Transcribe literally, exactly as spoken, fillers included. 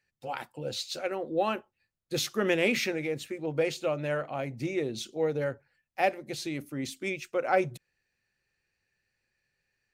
blacklists. I don't want discrimination against people based on their ideas or their advocacy of free speech, but I